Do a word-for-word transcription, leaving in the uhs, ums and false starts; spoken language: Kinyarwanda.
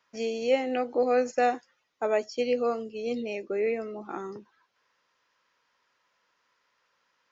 Bagiye no guhoza abakiriho, ngiyo intego y'uyu muhango.